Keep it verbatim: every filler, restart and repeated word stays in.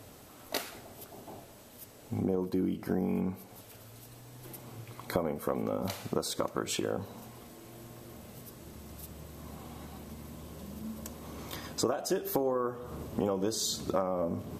mildewy green coming from the, the scuppers here. So that's it for, you know, this um,